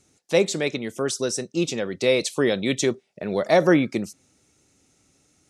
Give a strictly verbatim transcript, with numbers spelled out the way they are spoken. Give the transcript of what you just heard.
Thanks for making your first listen each and every day. It's free on YouTube and wherever you can